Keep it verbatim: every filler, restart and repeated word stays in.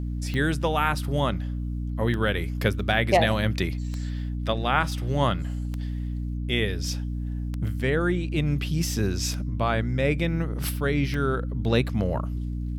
Here's the last one. Are we ready? Because the bag is yes. now empty. The last one is Very in Pieces by Megan Fraser Blakemore.